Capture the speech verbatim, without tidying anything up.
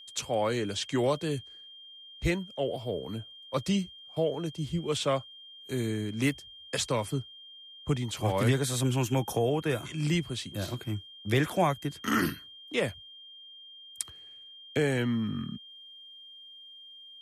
trøje eller skjorte hen over hårene. Og de hårene, de hiver så øh, lidt af stoffet på din trøje. Oh, det virker så som sådan små kroge der. Lige præcis. Ja, okay. Velcro-agtigt. Ja. Øhm,